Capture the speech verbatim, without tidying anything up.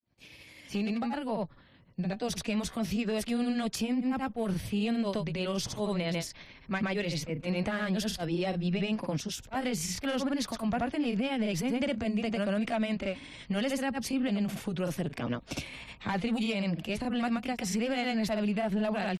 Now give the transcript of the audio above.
Sin embargo, datos que hemos conocido es que un ochenta por ciento de los jóvenes mayores de treinta años todavía viven con sus padres. Es que los jóvenes comparten la idea de ser independiente económicamente. No les será posible en un futuro cercano. Atribuyen que esta problemática que se debe a la inestabilidad laboral